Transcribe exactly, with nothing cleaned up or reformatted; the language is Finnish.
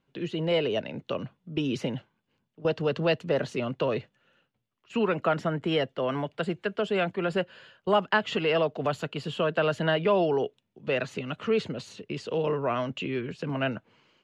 yhdeksänkymmentäneljä niin ton biisin Wet Wet Wet-version toi suuren kansan tietoon, mutta sitten tosiaan kyllä se Love Actually-elokuvassakin se soi tällaisena jouluversiona. Christmas is all around you, semmoinen